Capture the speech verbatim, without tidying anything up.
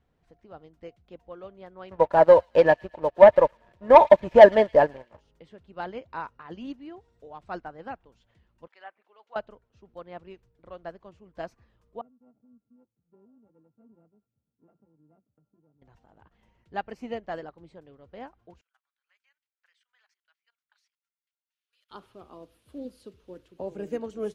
efectivamente que Polonia no ha invocado el artículo cuatro, no oficialmente al menos. Eso equivale a alivio o a falta de datos, porque el artículo cuatro supone abrir ronda de consultas cuando a juicio de uno de los aliados la seguridad ha sido amenazada. La presidenta de la Comisión Europea, Ursula von der Leyen, resume la situación así. Ofrecemos nuestro